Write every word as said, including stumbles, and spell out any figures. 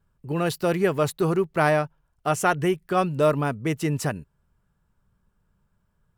गुणस्तरीय वस्तुहरू प्रायः असाध्यै कम दरमा बेचिन्छन्।